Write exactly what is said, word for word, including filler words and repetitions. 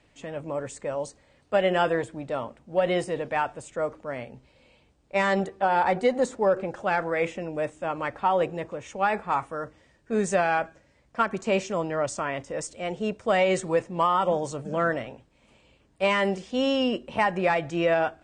of motor skills, but in others we don't. What is it about the stroke brain? And uh, I did this work in collaboration with uh, my colleague Nicholas Schweighofer, who's a computational neuroscientist, and he plays with models of learning. And he had the idea